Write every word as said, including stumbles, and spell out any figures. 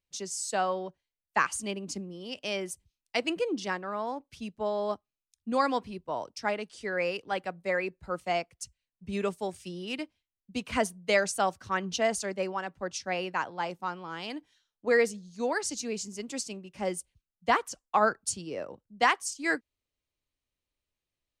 which is so fascinating to me, is I think in general, people, normal people try to curate like a very perfect, beautiful feed because they're self-conscious or they want to portray that life online. Whereas your situation is interesting because that's art to you. That's your